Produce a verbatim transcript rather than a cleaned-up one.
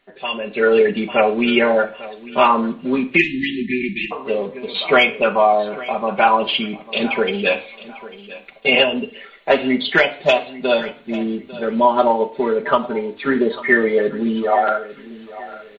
comments earlier, Deepa, we are um, we feel really good about the, the strength of our of our balance sheet entering this. And as we stress test the, the the model for the company through this period, we are